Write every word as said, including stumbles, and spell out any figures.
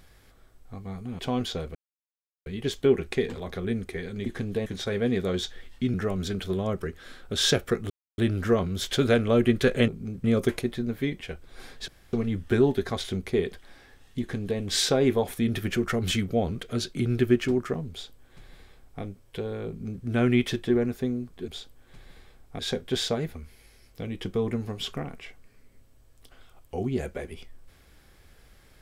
How about that? Time saver. You just build a kit like a Linn kit, and you can then save any of those in drums into the library as separate Linn drums to then load into any other kit in the future. So when you build a custom kit, you can then save off the individual drums you want as individual drums, and uh, no need to do anything except just save them. No need to build them from scratch. Oh yeah, baby.